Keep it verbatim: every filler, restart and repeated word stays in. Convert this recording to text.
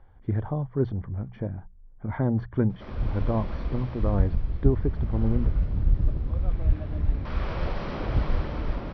She had half risen from her chair, her hands clenched, her dark, startled eyes still fixed upon the window.